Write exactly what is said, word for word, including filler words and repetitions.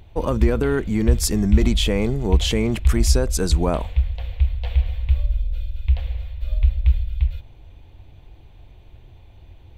All of the other units in the MIDI chain will change presets as well.